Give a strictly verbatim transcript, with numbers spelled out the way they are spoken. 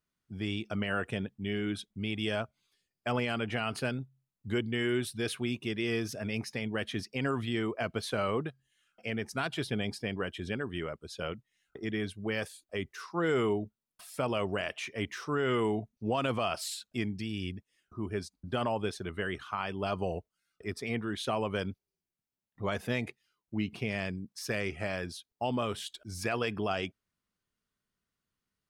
the American news media. Eliana Johnson, good news this week. It is an Ink-Stained Wretches interview episode. And it's not just an Ink-Stained Wretches interview episode. It is with a true fellow wretch, a true one of us, indeed, who has done all this at a very high level. It's Andrew Sullivan, who I think we can say has almost Zelig-like